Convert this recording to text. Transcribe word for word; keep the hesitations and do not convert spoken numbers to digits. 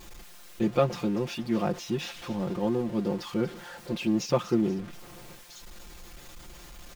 Les peintres non figuratifs, pour un grand nombre d'entre eux, ont une histoire commune.